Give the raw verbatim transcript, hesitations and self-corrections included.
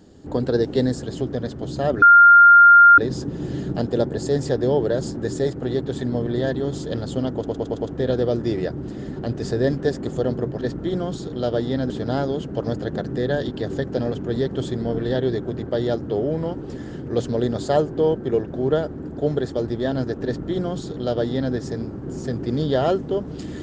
contra de quienes resulten responsables ante la presencia de obras de seis proyectos inmobiliarios en la zona costera de Valdivia, antecedentes que fueron propuestos Pinos, La Ballena, mencionados por nuestra cartera y que afectan a los proyectos inmobiliarios de Cutipay Alto uno, Los Molinos Alto, Pilolcura, Cumbres Valdivianas de Tres Pinos, La Ballena de Centinilla Alto